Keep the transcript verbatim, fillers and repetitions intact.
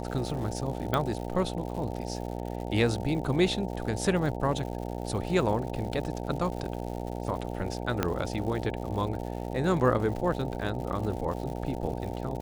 to concern myself about his personal qualities. He has been commissioned to consider my project, so he alone can get it adopted, thought Prince Andrew as he waited among a number of important and unimportant people in Cal.